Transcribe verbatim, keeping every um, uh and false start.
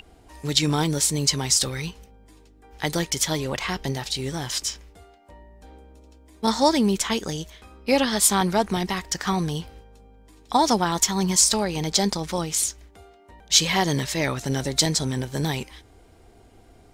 Would you mind listening to my story? I'd like to tell you what happened after you left. While holding me tightly, Iroha-san rubbed my back to calm me, all the while telling his story in a gentle voice. She had an affair with another gentleman of the night,